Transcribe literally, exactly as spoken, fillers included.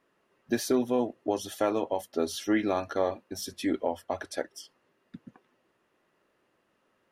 De Silva was a fellow of the Sri Lanka Institute of Architects.